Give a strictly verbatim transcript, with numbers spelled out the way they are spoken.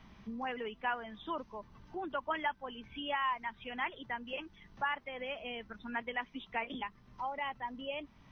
inmueble ubicado en Surco, junto con la Policía Nacional y también parte de eh, personal de la Fiscalía. Ahora también